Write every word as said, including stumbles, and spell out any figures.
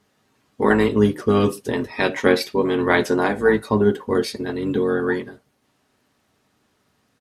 Ornately clothed and head-dressed woman rides an ivory colored horse in an indoor arena.